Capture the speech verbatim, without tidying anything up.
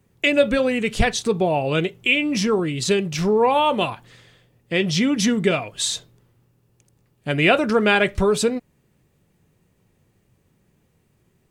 inability to catch the ball and injuries and drama. And Juju goes. And the other dramatic person